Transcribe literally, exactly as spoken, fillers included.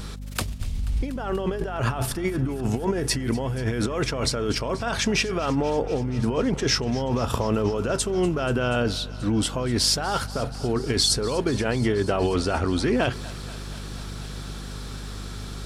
این برنامه در هفته دوم تیر ماه هزار و چهارصد و چهار پخش میشه و ما امیدواریم که شما و خانوادتون بعد از روزهای سخت و پر اضطراب جنگ دوازده روزه